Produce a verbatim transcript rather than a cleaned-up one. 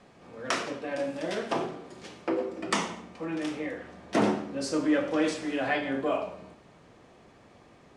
We're going to put that in there. Put it in here. This will be a place for you to hang your bow.